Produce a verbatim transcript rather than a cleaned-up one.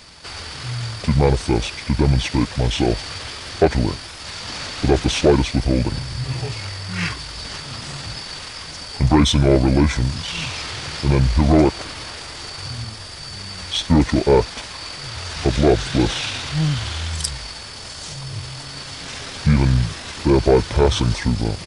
to manifest, to demonstrate to myself, utterly, without the slightest withholding, embracing all relations in an heroic, spiritual act of love, bliss, even thereby passing through them.